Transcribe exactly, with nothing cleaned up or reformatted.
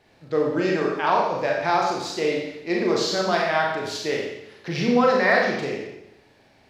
the reader out of that passive state into a semi-active state, because you want him agitated.